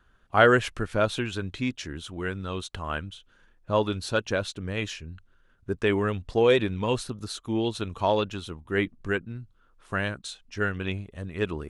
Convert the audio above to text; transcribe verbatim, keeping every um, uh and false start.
Irish professors and teachers were in those times held in such estimation that they were employed in most of the schools and colleges of Great Britain, France, Germany, and Italy.